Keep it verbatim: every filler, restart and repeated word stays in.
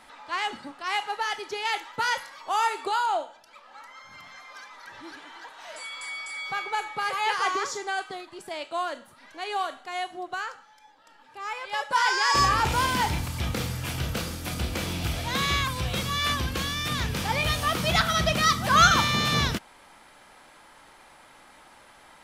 Kaya, kaya pa ba, Ate Jayan? Pass or go? Pag mag-pass ka, additional thirty seconds. Ngayon, kaya mo ba? Kaya, kaya pa ba? Yan, laban! Una! Una! Una! Galingan mo ang pinakamatigas! Go!